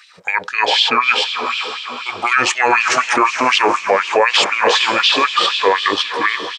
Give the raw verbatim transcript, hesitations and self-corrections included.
podcast series that brings one of your characters of my class, B M seventy-six, uh, as a kid.